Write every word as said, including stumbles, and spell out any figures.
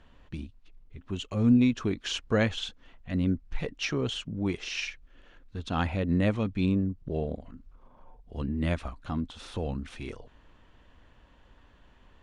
speak. It was only to express an impetuous wish that I had never been born, or never come to Thornfield.